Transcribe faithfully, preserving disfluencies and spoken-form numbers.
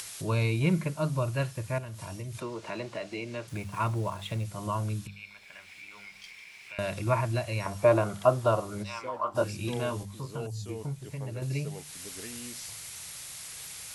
ويمكن أكبر درس فعلا اتعلمته اتعلمت قد إيه الناس بيتعبوا عشان يطلعوا مية جنيه مثلا في اليوم. فالواحد لا يعني فعلا قدر النعمة وقدر القيمة، وخصوصا بيكون في سن بدري